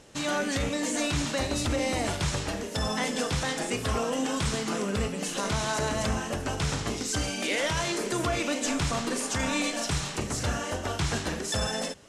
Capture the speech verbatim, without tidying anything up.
Your limousine, baby, and your fancy clothes when you were living high. Yeah, I used to wave at you from the street.